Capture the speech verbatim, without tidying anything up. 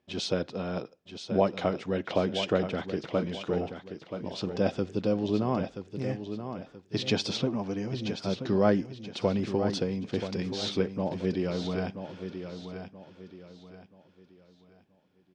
Just said, uh, just said, white coats, red cloaks, straight jackets, plenty of gore, lots of death of the devil's an eye. Yeah. It's just a Slipknot video, isn't it? A great twenty fourteen fifteen Slipknot video where